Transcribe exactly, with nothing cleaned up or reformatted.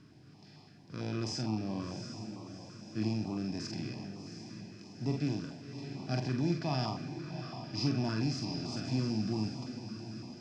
lăsăm linkul în descriere. De pildă, ar trebui ca jurnalismul să fie un bun